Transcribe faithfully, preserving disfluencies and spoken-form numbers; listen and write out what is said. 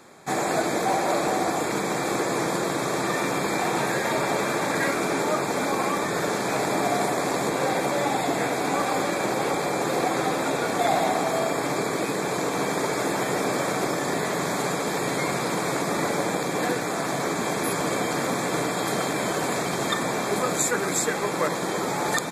Shit real quick.